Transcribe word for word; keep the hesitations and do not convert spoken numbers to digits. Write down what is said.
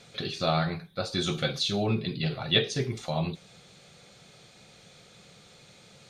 würde ich sagen, dass die Subventionen in ihrer jetzigen Form